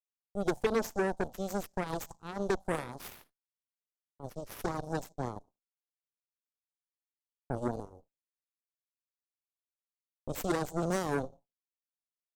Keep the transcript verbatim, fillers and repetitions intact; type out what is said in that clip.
through the finished work of Jesus Christ on the cross as he shed his blood for you and I. You see, as we know,